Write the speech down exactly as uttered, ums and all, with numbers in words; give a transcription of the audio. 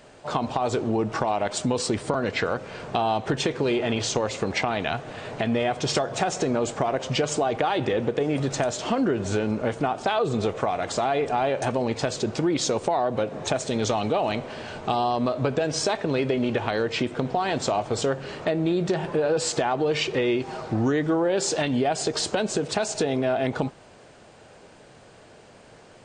composite wood products, mostly furniture, uh, particularly any sourced from China. And they have to start testing those products just like I did, but they need to test hundreds and if not thousands of products. I, I have only tested three so far, but testing is ongoing. Um, but then secondly, they need to hire a chief compliance officer and need to establish a rigorous and, yes, expensive testing uh, and compliance